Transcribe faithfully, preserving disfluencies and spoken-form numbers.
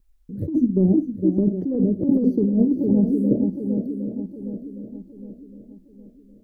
président d'un club professionnel français.